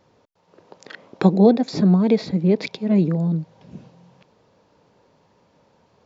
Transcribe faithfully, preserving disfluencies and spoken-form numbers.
погода в самаре советский район